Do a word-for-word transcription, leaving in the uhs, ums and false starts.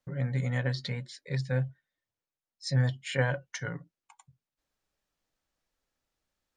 in the United States is the Symetra tour.